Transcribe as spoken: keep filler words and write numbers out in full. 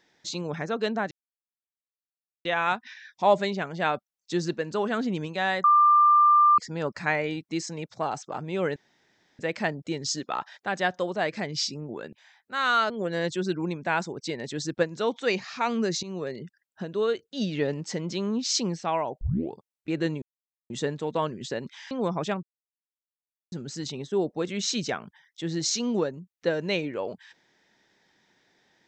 新闻还是要跟大家好好分享一下。就是本周，我相信你们应该没有开 Disney Plus 吧？没有人在看电视吧？大家都在看新闻。那新闻呢，就是如你们大家所见的，就是本周最夯的新闻，很多艺人曾经性骚扰过别的女女生，周遭女生。新闻好像什么事情，所以我不会去细讲，就是新闻的内容。